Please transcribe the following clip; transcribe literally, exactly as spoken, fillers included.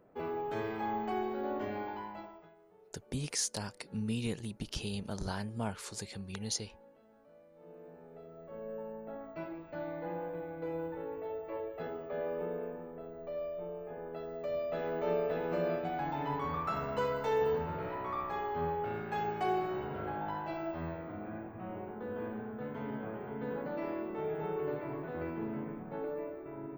The Beak Stack immediately became a landmark for the community.